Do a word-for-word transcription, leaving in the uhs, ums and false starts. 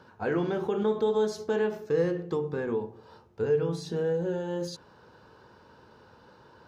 A lo mejor no todo es perfecto, pero, pero sé.